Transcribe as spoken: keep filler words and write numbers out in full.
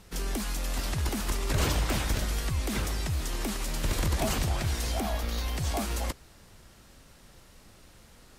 Hardpoint is ours. Hardpoint.